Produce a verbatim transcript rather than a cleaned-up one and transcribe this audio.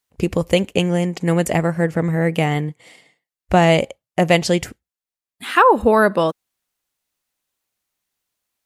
People think England. No one's ever heard from her again. But eventually... T- How horrible.